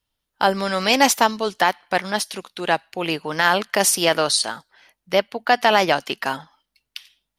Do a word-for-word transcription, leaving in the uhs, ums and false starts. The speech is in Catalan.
El monument està envoltat per una estructura poligonal que s'hi adossa, d'època talaiòtica.